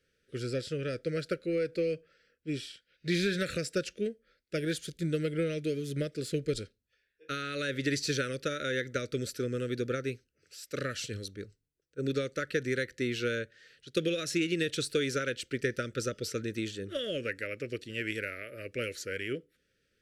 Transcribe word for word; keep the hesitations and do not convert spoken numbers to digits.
Akože začnou hrát. To máš takové to, víš, když jdeš na chlastačku, tak jdeš před tým do McDonaldu a zmatl soupeře. Ale videli ste Žanota, jak dal tomu Stillmanovi do brady? Strašne ho zbil. Ten mu dal také direkty, že, že to bolo asi jediné, čo stojí za reč pri tej Tampe za posledný týždeň. No tak ale toto ti nevyhrá playoff sériu.